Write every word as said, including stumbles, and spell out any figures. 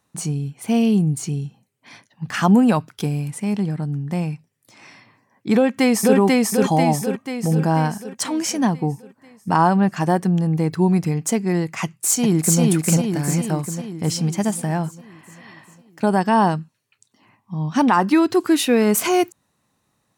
지, 새해인지 좀 감흥이 없게 새해를 열었는데 이럴 때일수록, 때일수록 더 때일수록, 뭔가 때일수록, 청신하고 때일수록, 마음을 가다듬는 데 도움이 될 책을 같이 읽으면 좋겠다 해서 열심히 찾았어요. 그러다가 어, 한 라디오 토크쇼에 새